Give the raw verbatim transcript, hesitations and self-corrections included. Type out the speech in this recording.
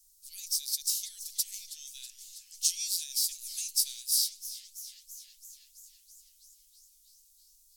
invites us. It's here at the table that Jesus invites us.